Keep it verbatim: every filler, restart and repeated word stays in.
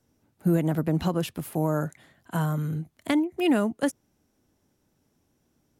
who had never been published before. Um, and, you know, a